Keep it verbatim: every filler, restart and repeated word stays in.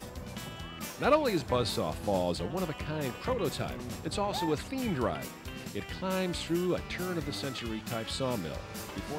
Not only is Buzzsaw Falls a one-of-a-kind prototype, it's also a themed ride. It climbs through a turn-of-the-century type sawmill before